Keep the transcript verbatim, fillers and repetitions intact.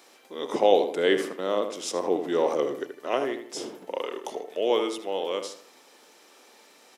I'm going to call it a day for now. Just I hope you all have a good night. Probably record more of this, more or less.